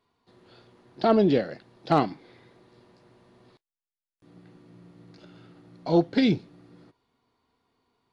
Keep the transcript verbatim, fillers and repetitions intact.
Tom and Jerry. Tom. O P.